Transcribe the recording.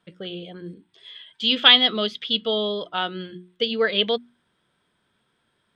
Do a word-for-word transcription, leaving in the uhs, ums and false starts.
quickly. And do you find that most people um, that you were able